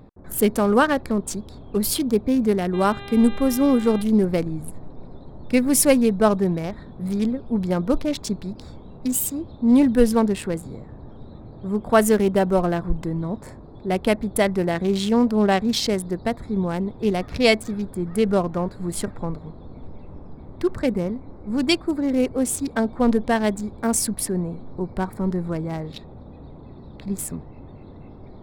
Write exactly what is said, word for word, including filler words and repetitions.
C'est en Loire-Atlantique, au sud des Pays de la Loire, que nous posons aujourd'hui nos valises. Que vous soyez bord de mer, ville ou bien bocage typique, ici, nul besoin de choisir. Vous croiserez d'abord la route de Nantes, la capitale de la région dont la richesse de patrimoine et la créativité débordante vous surprendront. Tout près d'elle, vous découvrirez aussi un coin de paradis insoupçonné, au parfum de voyage. Clisson.